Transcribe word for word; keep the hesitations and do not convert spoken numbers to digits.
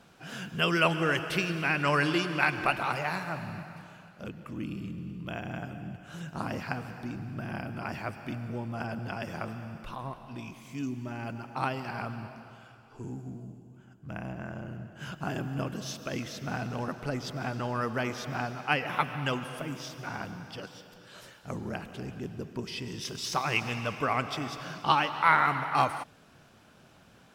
No longer a teen man or a lean man, but I am a green man. I have been man, I have been woman, I am partly human. I am who? Man. I am not a spaceman or a placeman or a raceman. I have no face, man, just a rattling in the bushes, a sighing in the branches. I am a